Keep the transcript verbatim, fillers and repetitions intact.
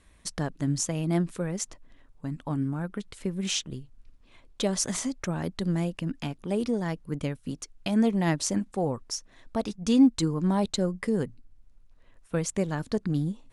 Stop them saying him first, went on Margaret feverishly, just as I tried to make him act ladylike with their feet and their knives and forks, but it didn't do a mite of good. First they laughed at me,